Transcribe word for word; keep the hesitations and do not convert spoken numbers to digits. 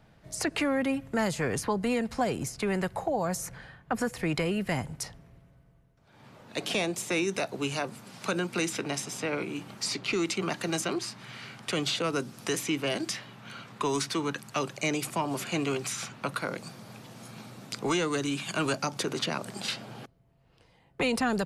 Security measures will be in place during the course of the three-day event. I can say that we have put in place the necessary security mechanisms to ensure that this event goes through without any form of hindrance occurring. We are ready and we're up to the challenge. Meantime, the